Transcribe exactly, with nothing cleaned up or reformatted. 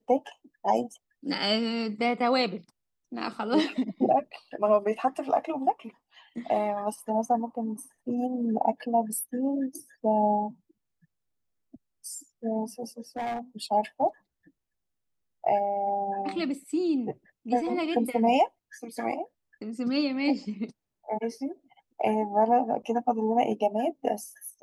تاكل عادي. آه، ده توابل. لا خلاص. في الأكل، ما هو بيتحط في الأكل وبناكله. آه بس مثلا ممكن السين، أكلة بالسين، س... س... س... س... س... مش عارفة. آه أكلة بالسين دي سهلة جدا. سمسمية سمسمية سمسمية ماشي. ماشي. آه بلا كده فاضل لنا إيه؟ جماد. بس